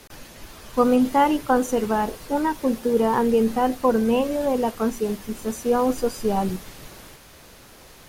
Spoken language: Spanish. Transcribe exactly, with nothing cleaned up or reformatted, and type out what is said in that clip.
Fomentar y conservar una cultura ambiental por medio de la concientización social.